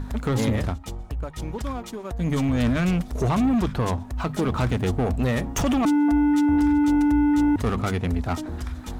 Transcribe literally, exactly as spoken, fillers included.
그렇습니다. 예. 그러니까 중고등학교 같은 경우에는 고학년부터 학교를 가게 되고 네. 초등학교를 가게 됩니다.